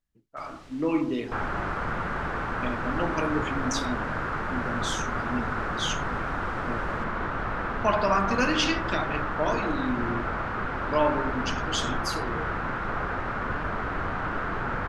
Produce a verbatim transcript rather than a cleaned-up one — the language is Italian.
L'ho idea, eh, non prendo finanziamento da nessuno, da nessuno. Porto avanti la ricerca e poi provo in un certo senso